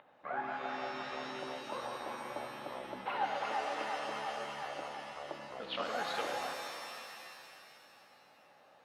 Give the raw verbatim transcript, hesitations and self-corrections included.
Let's try this.